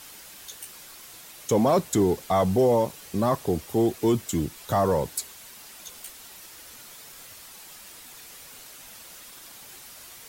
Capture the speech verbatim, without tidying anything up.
tomato abụọ n'akụkụ otu carrot.